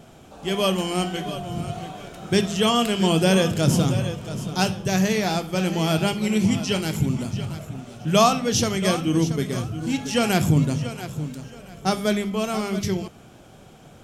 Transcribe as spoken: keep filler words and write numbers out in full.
یه بار با من بگو به جان مادرت قسم از دهه اول محرم اینو هیچ جا نخوندم، لال بشم اگر دروغ بگم، هیچ جا نخوندم. اولین بارم هم که